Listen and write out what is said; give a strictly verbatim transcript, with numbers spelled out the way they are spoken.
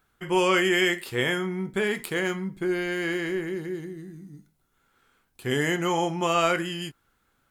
Boye kempe kempe che no mari